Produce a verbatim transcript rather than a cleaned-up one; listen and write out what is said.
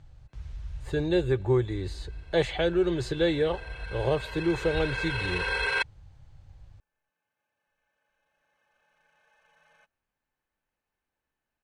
Tenna deg wul-is: acḥal ur mmeslayeɣ ɣef tlufa am tigi.